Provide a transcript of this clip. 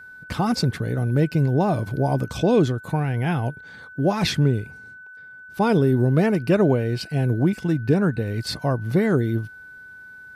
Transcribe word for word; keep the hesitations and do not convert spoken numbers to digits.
Concentrate on making love while the clothes are crying out, "Wash me." Finally, romantic getaways and weekly dinner dates are very